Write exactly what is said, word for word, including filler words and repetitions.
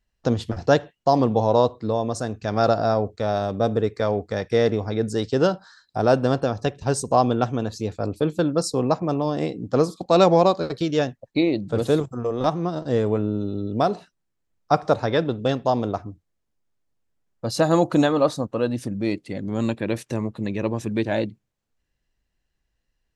انت مش محتاج طعم البهارات اللي هو مثلا كمرقه وكبابريكا وككاري وحاجات زي كده، على قد ما انت محتاج تحس طعم اللحمه نفسها. فالفلفل بس واللحمه اللي هو ايه، انت لازم تحط عليها بهارات اكيد يعني. اكيد بس. فالفلفل واللحمه إيه والملح اكتر حاجات بتبين طعم اللحمه. بس احنا ممكن نعمل اصلا الطريقه دي في البيت، يعني بما انك عرفتها ممكن نجربها في البيت عادي.